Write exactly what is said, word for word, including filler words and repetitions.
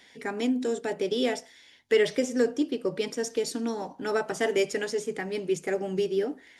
medicamentos, baterías, pero es que es lo típico, piensas que eso no, no va a pasar. De hecho, no sé si también viste algún vídeo